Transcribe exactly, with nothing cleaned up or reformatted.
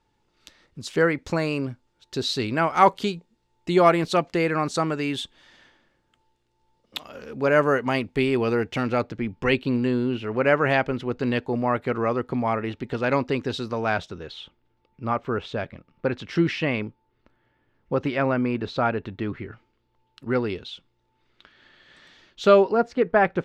It's very plain to see. Now, I'll keep the audience updated on some of these, uh, whatever it might be, whether it turns out to be breaking news or whatever happens with the nickel market or other commodities, because I don't think this is the last of this. Not for a second. But it's a true shame what the L M E decided to do here. It really is. So let's get back to